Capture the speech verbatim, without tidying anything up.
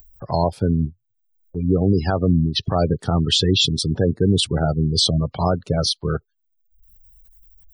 often we only have them in these private conversations, and thank goodness we're having this on a podcast where